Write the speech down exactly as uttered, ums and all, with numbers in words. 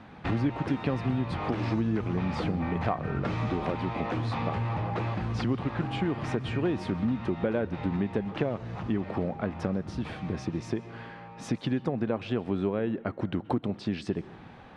Vous écoutez quinze minutes pour jouir, l'émission métal de Radio Campus Paris. Si votre culture saturée se limite aux ballades de Metallica et aux courants alternatifs d'A C D C, c'est qu'il est temps d'élargir vos oreilles à coups de coton-tiges électriques.